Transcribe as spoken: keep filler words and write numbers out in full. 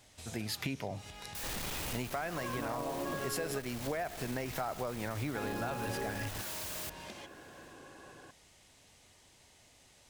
these people. And he finally, you know, it says that he wept, and they thought, well, you know, he really loved this guy.